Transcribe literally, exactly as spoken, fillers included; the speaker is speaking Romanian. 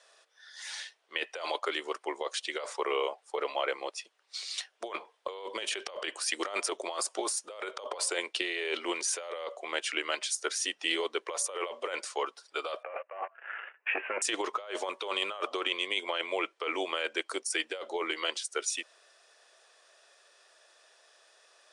Mi-e teamă că Liverpool va câștiga fără, fără mari emoții. Bun, meciul etapei cu siguranță, cum am spus, dar etapa se încheie luni seara cu meciul lui Manchester City, o deplasare la Brentford de data asta. Și sunt sigur că Ivan Toney n-ar dori nimic mai mult pe lume decât să-i dea gol lui Manchester City.